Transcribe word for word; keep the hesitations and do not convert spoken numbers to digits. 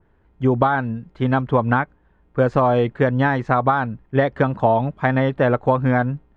อยู่บ้านที่น้ำท่วมหนักเพื่อซอยเคลื่อนย้ายชาวบ้านและเครื่องของภายในแต่ละครัวเรือน